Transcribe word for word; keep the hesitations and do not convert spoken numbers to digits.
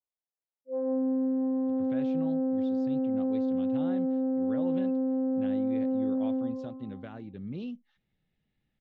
You're professional, you're succinct, you're not wasting my time, you're relevant. Now you, you're offering something of value to me.